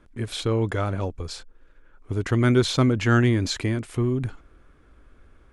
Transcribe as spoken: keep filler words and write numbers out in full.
If so, God help us. With a tremendous summit journey and scant food,